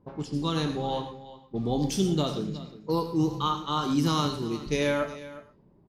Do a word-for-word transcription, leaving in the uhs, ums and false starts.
자꾸 중간에 뭐, 뭐 멈춘다든지 어, 으, 아, 아 이상한 소리 there